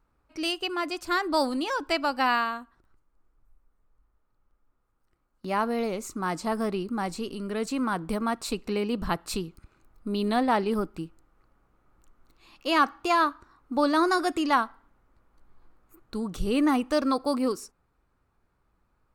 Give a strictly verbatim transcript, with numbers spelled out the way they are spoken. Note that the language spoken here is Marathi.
की माझे छान बोवणी होते बघा. यावेळेस माझ्या घरी माझी इंग्रजी माध्यमात शिकलेली भाची मीनल आली होती. ए आत्या, बोलाव ना ग तिला. तू घे नाहीतर नको घेऊस.